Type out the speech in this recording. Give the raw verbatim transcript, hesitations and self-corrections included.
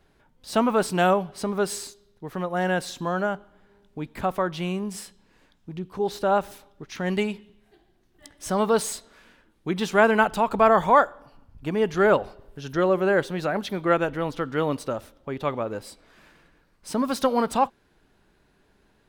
Some of us know, some of us, we're from Atlanta, Smyrna. We cuff our jeans. We do cool stuff. We're trendy. Some of us, we'd just rather not talk about our heart. Give me a drill. There's a drill over there. Somebody's like, I'm just going to grab that drill and start drilling stuff while you talk about this. Some of us don't want to talk.